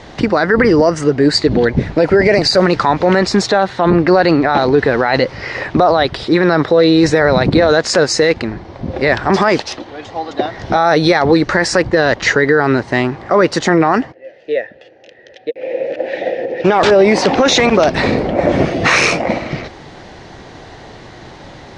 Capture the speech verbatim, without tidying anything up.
People, everybody loves the boosted board. Like, we were getting so many compliments and stuff. I'm letting uh, Luca ride it. But, like, even the employees, they were like, yo, that's so sick. And, yeah, I'm hyped. Do I just hold it down? Uh, yeah, will you press, like, the trigger on the thing? Oh, wait, to turn it on? Yeah. yeah. Not really used to pushing, but...